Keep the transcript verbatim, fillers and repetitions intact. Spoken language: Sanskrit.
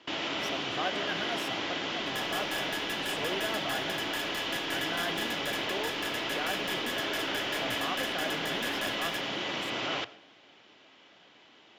सम्भाजिनः सापत्नमहाराज सोयराबाई अन्नाजी दत्तो इत्यादिभिः प्रभावशालिनैः सभासदैः सह